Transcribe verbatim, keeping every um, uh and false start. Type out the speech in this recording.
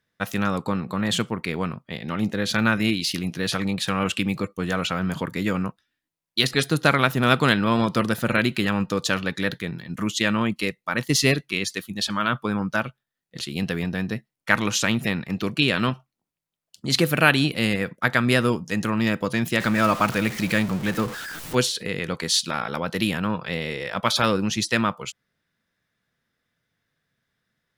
relacionado con, con eso porque, bueno, eh, no le interesa a nadie y si le interesa a alguien que son los químicos, pues ya lo saben mejor que yo, ¿no? Y es que esto está relacionado con el nuevo motor de Ferrari que ya montó Charles Leclerc en, en Rusia, ¿no? Y que parece ser que este fin de semana puede montar, el siguiente evidentemente, Carlos Sainz en, en Turquía, ¿no? Y es que Ferrari eh, ha cambiado dentro de la unidad de potencia, ha cambiado la parte eléctrica, en concreto, pues eh, lo que es la, la batería, ¿no? Eh, ha pasado de un sistema, pues,